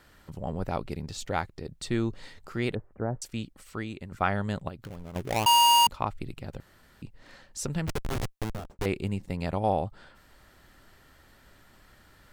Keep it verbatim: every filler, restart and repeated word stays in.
one without getting distracted. Two, create a stress-free environment like going on a walk, coffee together. Sometimes people don't say anything at all.